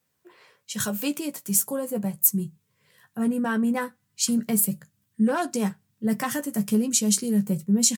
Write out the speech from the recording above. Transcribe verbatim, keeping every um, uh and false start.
שחוויתי את התסכול הזה בעצמי. אבל אני מאמינה שאם עסק לא יודע לקחת את הכלים שיש לי לתת במשך